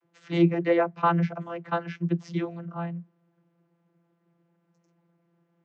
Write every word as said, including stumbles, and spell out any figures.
Pflege der japanisch-amerikanischen Beziehungen ein.